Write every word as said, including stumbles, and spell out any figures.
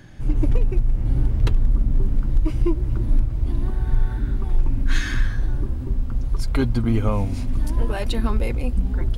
It's good to be home. I'm glad you're home, baby. Great.